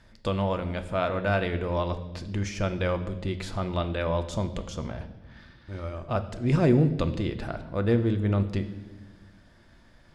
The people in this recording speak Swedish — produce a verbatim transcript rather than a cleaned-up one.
år ungefär, och där är ju då allt duschande och butikshandlande och allt sånt också med. Ja, ja. Att vi har ju ont om tid här, och det vill vi någonting